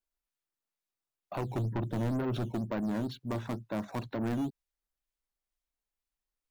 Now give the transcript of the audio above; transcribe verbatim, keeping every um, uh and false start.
El comportament dels acompanyants va afectar fortament